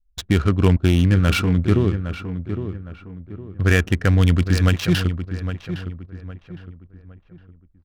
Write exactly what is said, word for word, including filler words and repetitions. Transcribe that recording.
успеха громкое имя нашему герою. Вряд ли кому-нибудь из мальчишек